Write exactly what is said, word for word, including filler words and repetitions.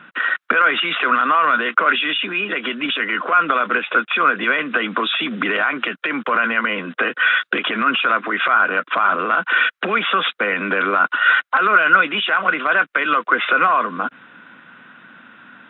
Però esiste una norma del codice civile che dice che quando la prestazione diventa impossibile anche temporaneamente, perché non ce la puoi fare a farla, puoi sospenderla. Allora noi diciamo di fare appello a questa norma.